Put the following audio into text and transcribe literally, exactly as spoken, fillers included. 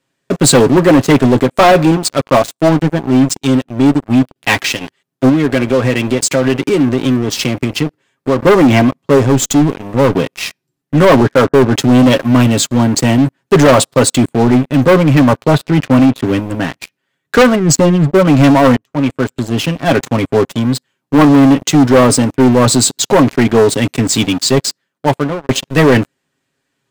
episode, we're going to take a look at five games across four different leagues in midweek action. And we are going to go ahead and get started in the English Championship, where Birmingham play host to Norwich. Norwich are favored to win at minus one ten, the draw is plus two forty, and Birmingham are plus three twenty to win the match. Currently in the standings, Birmingham are in twenty-first position out of twenty-four teams, one win, two draws, and three losses, scoring three goals and conceding six, while for Norwich, they were in